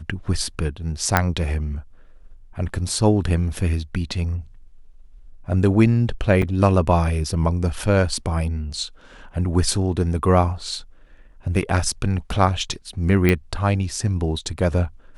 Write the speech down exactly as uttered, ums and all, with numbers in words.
whispered and sang to him, and consoled him for his beating. And the wind played lullabies among the fir spines, and whistled in the grass, and the aspen clashed its myriad tiny cymbals together,